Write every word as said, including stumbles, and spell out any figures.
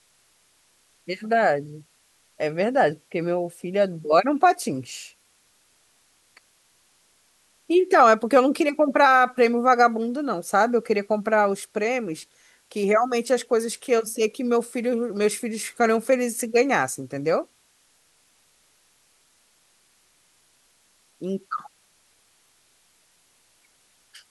Verdade. É verdade, porque meu filho adora um patins. Então, é porque eu não queria comprar prêmio vagabundo, não, sabe? Eu queria comprar os prêmios que realmente as coisas que eu sei que meu filho, meus filhos ficariam felizes se ganhassem, entendeu? Então,